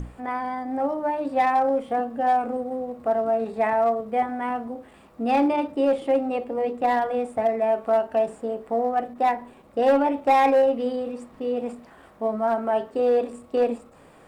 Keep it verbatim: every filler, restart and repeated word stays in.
Nuvažiavau žagarų, parvažiavau be nagų, nemetėšo, ne plotelė, salę pakasė po vartelį, tie varteliai virst, virst, o mama kirst, kirst.